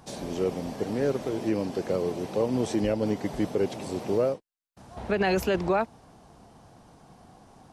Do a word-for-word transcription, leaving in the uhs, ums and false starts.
Служебен премиер, имам такава готовност и няма никакви пречки за това. Веднага след глав